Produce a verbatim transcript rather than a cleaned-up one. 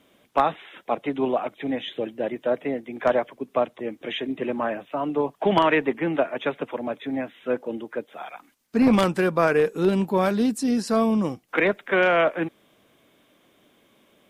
P A S, Partidul Acțiune și Solidaritate, din care a făcut parte președintele Maia Sandu, cum are de gând această formațiune să conducă țara? Prima întrebare, în coaliție sau nu? Cred că în